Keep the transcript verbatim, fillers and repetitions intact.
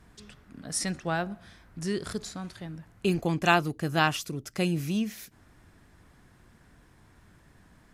acentuado de redução de renda. Encontrado o cadastro de quem vive